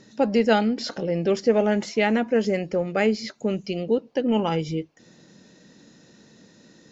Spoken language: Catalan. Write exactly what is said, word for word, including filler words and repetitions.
Es pot dir, doncs, que la indústria valenciana presenta un baix contingut tecnològic.